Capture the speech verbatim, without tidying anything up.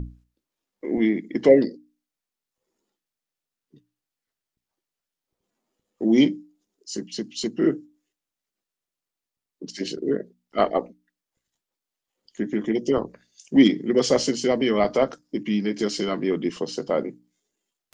Oui. Et toi, oui, c'est c'est- c'est peu. C'est- c'est- ouais. Ah, ah, que, que, que l'Inter. Oui, le Barça, c'est c'est la meilleure attaque, et puis l'Inter, c'est la meilleure défense cette année.